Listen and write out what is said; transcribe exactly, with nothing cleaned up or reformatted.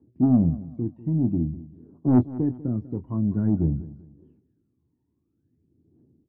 dreams, certainty, or steadfast upon guidance.